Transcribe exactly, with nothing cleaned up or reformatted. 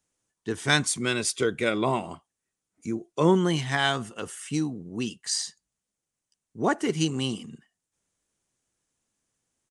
Defense Minister Galland, you only have a few weeks. What did he mean?